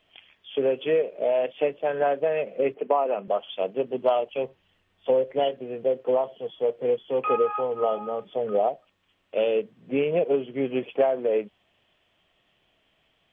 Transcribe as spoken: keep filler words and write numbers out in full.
süreci e, seksenlerden itibaren başladı. Bu daha çok Sovyetler Birliği'nde Glasnost ve Perestroika reformlarından sonra e, dini özgürlüklerle